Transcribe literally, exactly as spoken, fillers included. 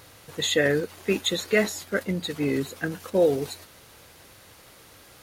The show features guests for interviews and calls.